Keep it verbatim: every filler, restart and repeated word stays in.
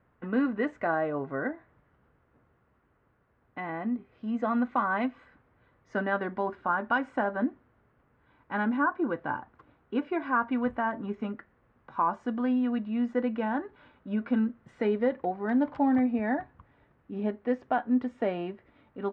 Move this guy over, and he's on the five. So now they're both five by seven, and I'm happy with that. If you're happy with that and you think possibly you would use it again, you can save it over in the corner here. You hit this button to save. It'll